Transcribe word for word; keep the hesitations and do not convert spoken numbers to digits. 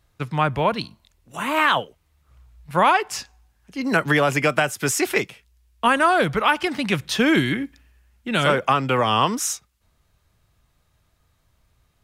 of my body. Wow. Right? I didn't realise it got that specific. I know, but I can think of two, you know. So underarms.